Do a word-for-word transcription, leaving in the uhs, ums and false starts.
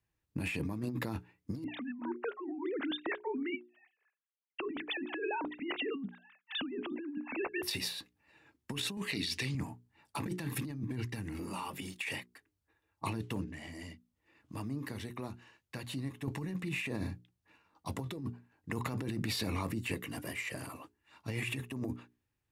Naše maminka nic jako my. To ji přece rád věděl, co je to ten rebecis. Poslouchej, Zdeňo, aby tak v něm byl ten lávíček. Ale to ne. Maminka řekla, tatínek to podepíše. A potom do kabely by se lávíček nevešel. A ještě k tomu